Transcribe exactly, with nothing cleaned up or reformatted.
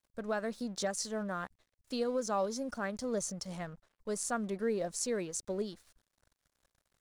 but whether he jested or not, Theo was always inclined to listen to him, with some degree of serious belief.